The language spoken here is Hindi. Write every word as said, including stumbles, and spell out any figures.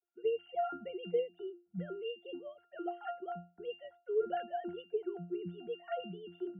विख्यात विनेगर की द मेकिंग ऑफ द महात्मा में कस्तूरबा गांधी के रूप में भी दिखाई दी थी।